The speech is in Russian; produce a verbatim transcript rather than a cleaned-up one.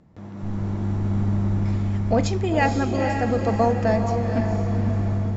Очень приятно было с тобой поболтать.